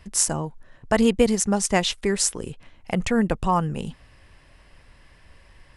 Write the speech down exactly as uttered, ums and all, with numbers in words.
so, but he bit his mustache fiercely and turned upon me.